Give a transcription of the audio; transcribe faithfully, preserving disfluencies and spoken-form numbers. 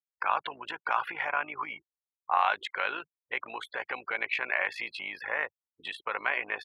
کا تو مجھے کافی حیرانی ہوئی۔ آج کل ایک مستحکم کنیکشن ایسی چیز ہے جس پر میں انحصار